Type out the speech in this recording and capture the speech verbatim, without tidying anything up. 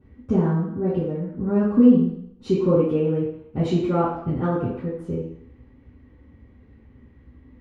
"Down, regular, Royal Queen," she quoted gaily, as she dropped an elegant curtsy.